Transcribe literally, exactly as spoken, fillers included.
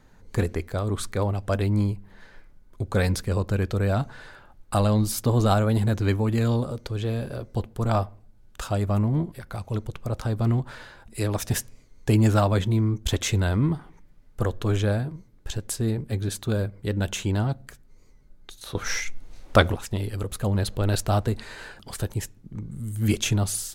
kritika ruského napadení ukrajinského teritoria, ale on z toho zároveň hned vyvodil to, že podpora Tchaj-wanu, jakákoliv podpora Tchaj-wanu, je vlastně stejně závažným přečinem, protože přeci existuje jedna Čína, což tak vlastně i Evropská unie, Spojené státy, ostatní většina